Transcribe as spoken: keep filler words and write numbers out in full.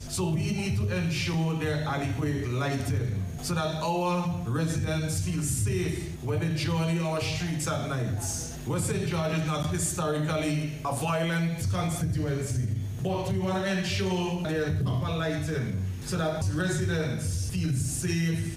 So we need to ensure they're adequate lighting so that our residents feel safe when they journey our streets at night. West Saint George is not historically a violent constituency, but we want to ensure there's proper lighting so that residents feel safe